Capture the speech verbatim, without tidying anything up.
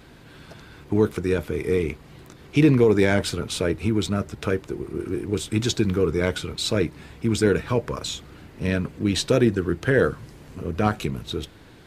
who worked for the F A A. He didn't go to the accident site. He was not the type that it was. He just didn't go to the accident site. He was there to help us, and we studied the repair uh, documents.